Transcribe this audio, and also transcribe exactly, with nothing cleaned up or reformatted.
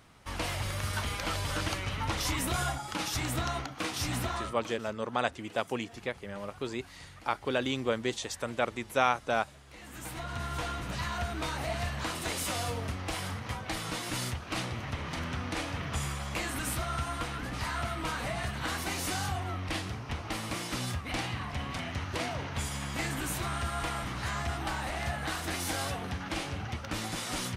Si svolge la normale attività politica, chiamiamola così, ha quella lingua invece standardizzata,